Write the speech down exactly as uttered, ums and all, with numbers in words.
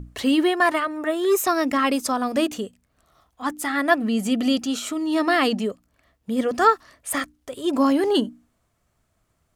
फ्रिवेमा राम्रैसँग गाडी चलाउँदै थिएँ, अचानक भिजिबिलिटी शून्यमा आइदियो। मेरो त सातै गयो नि!